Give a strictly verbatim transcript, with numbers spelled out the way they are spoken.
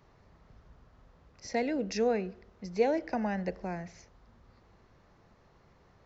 салют джой сделай команда класс